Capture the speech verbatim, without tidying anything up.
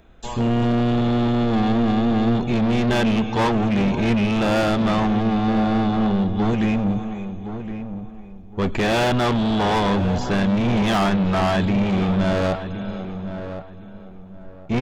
من القول إلا من ظلم وكان الله سميعا عليما